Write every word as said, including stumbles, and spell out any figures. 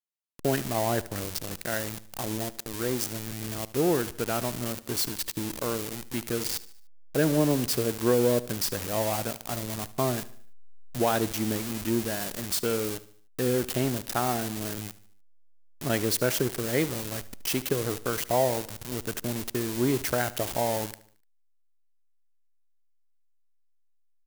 point in my life where I was like, all right, I want to raise them in the outdoors, but I don't know if this is too early, because I didn't want them to grow up and say, oh, I don't, I don't want to hunt. Why did you make me do that? And so there came a time when, like, especially for Ava, like, she killed her first hog with a twenty-two. We had trapped a hog